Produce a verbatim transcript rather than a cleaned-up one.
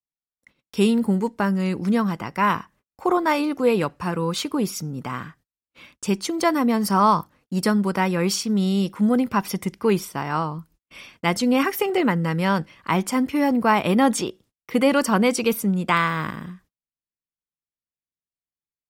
개인 공부방을 운영하다가 코로나십구의 여파로 쉬고 있습니다. 재충전하면서 이전보다 열심히 굿모닝 팝스 듣고 있어요. 나중에 학생들 만나면 알찬 표현과 에너지 그대로 전해주겠습니다.